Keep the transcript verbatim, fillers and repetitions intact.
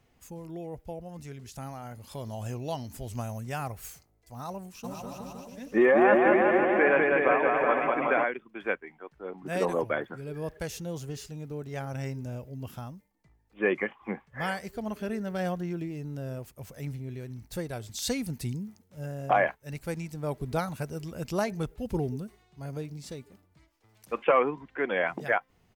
voor Laura Palmer? Want jullie bestaan eigenlijk gewoon al heel lang. Volgens mij al een jaar of twaalf of zo. Ja, tweeduizend twaalf, maar niet in de huidige bezetting. Dat uh, moet nee, ik er dan wel bij zijn. Jullie hebben wat personeelswisselingen door de jaren heen uh, ondergaan. Zeker. Maar ik kan me nog herinneren, wij hadden jullie in, uh, of, of een van jullie in twintig zeventien. Uh, ah, ja. En ik weet niet in welke hoedanigheid. Het, het lijkt me popronde, maar weet ik niet zeker. Dat zou heel goed kunnen, ja. ja. ja.